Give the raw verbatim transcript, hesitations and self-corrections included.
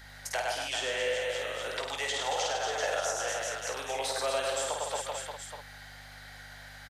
taký, že to bude ešte horšie ako teraz. To by bolo skvelé. Stop, stop, stop, stop, stop.